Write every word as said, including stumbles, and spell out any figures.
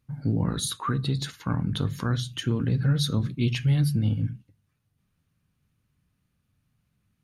was created from the first two letters of each man's name.